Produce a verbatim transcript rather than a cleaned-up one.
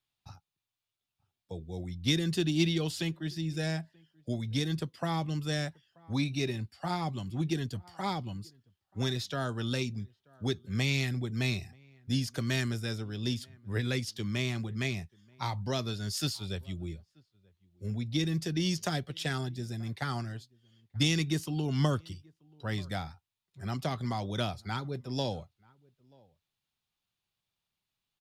But where we get into the idiosyncrasies at, where we get into problems at, we get in problems. We get into problems when it started relating with man with man. These commandments as it relates, relates to man with man, our brothers and sisters, if you will. When we get into these type of challenges and encounters, then it gets a little murky, praise God. And I'm talking about with us, not with the Lord.